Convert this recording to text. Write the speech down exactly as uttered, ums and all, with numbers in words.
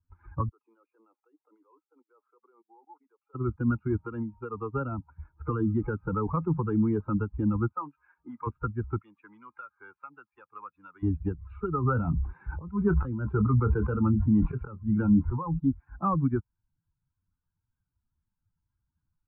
Od godziny osiemnastej Stamigol Stęgrzał Obrym Głogów i do przerwy w tym meczu jest remis zero do zera. Z kolei G K S Bełchatów podejmuje Sandecję Nowy Sącz i po czterdziestu pięciu minutach Sandecja prowadzi na wyjeździe trzy do zera. O dwudziestej mecze Brukbety Termaliki Mieciesza z Wigrami Suwałki, a o dwudziestej